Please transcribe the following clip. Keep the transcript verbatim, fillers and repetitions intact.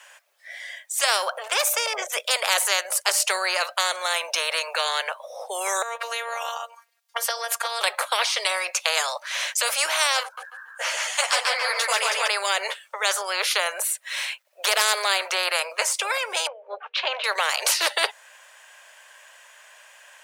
So, this is, in essence, a story of online dating gone horribly wrong. So, let's call it a cautionary tale. So, if you have under your twenty twenty-one resolutions, get online dating, this story may change your mind.